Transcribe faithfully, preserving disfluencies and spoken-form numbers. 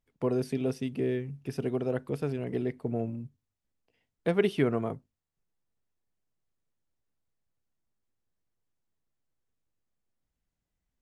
por decirlo así, que, que se recuerda las cosas, sino que él es como... un- Es brígido nomás.